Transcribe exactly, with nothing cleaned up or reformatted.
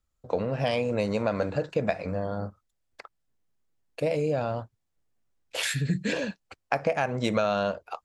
Cũng hay này, nhưng mà mình thích cái bạn ờ, cái ờ, à, cái anh gì mà